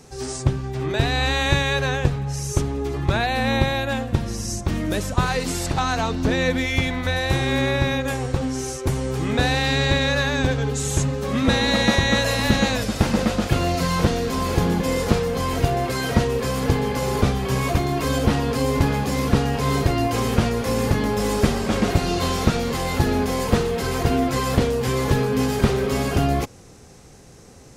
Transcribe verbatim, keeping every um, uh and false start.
Mēnes, mēnes, mēs aizskārām tevi, mēnes, mēnes, mēnes.